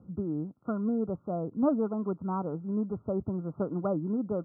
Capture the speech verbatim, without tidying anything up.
be for me to say, no, your language matters. You need to say things a certain way. You need to